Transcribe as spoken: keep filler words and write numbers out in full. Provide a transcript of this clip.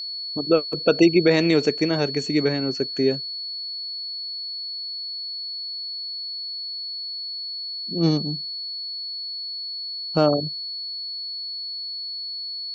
मतलब पति की बहन नहीं हो सकती ना, हर किसी की बहन हो सकती है। हम्म। हाँ।